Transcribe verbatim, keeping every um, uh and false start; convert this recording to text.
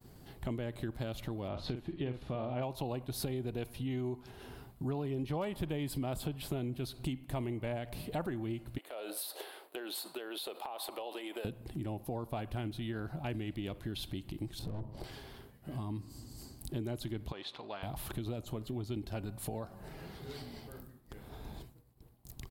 come back here, Pastor Wes. If, if uh, I also like to say that if you really enjoy today's message, then just keep coming back every week, because there's there's a possibility that, you know, four or five times a year I may be up here speaking. So, um, and that's a good place to laugh, because that's what it was intended for.